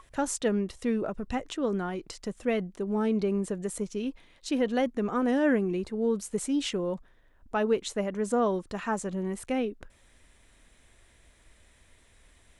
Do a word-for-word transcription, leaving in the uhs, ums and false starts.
Customed through a perpetual night to thread the windings of the city, she had led them unerringly towards the seashore, by which they had resolved to hazard an escape.